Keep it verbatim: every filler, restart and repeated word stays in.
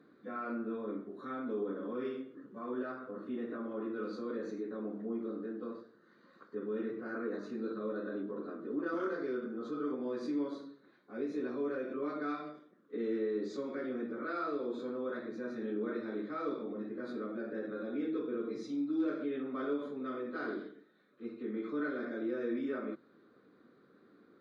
dando, empujando. Bueno, hoy, Paula, por fin estamos abriendo los sobres, así que estamos muy contentos de poder estar haciendo esta obra tan importante. Una obra que nosotros, como decimos, a veces las obras de cloaca eh, son caños enterrados o son obras que se hacen en lugares alejados, como en este caso la planta de tratamiento, pero que sin duda tienen un valor fundamental, que es que mejoran la calidad de vida.